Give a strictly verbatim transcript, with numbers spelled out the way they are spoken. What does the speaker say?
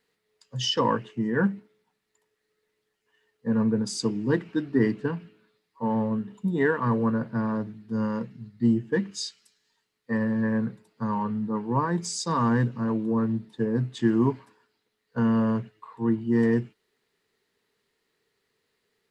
a chart here, and I'm going to select the data. On here, I want to add the defects, and on the right side, I wanted to uh, create